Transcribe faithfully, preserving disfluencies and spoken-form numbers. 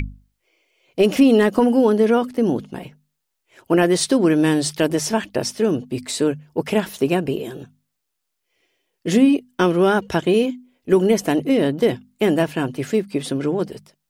En kvinna kom gående rakt emot mig. Hon hade stormönstrade svarta strumpbyxor och kraftiga ben. Rue Ambroise Paré låg nästan öde ända fram till sjukhusområdet.